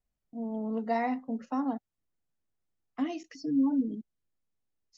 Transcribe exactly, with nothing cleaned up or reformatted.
O lugar, como que fala? Ah, esqueci o nome.